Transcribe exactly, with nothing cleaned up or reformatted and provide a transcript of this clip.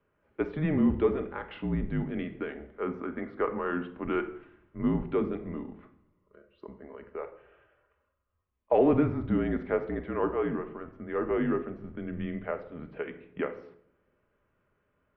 stdmove doesn't actually do anything. As I think Scott Myers put it, move doesn't move, right? Something like that. All it is is doing is casting it to an R value reference, and the R value reference is then being passed as a take, yes.